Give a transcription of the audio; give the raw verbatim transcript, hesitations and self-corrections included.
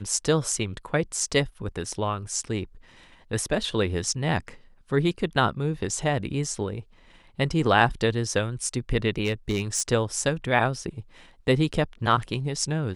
still seemed quite stiff with his long sleep, especially his neck, for he could not move his head easily, and he laughed at his own stupidity at being still so drowsy that he kept knocking his nose